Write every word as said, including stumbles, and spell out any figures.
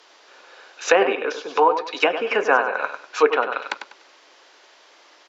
Thaddeus bought Yakikazana for Tana.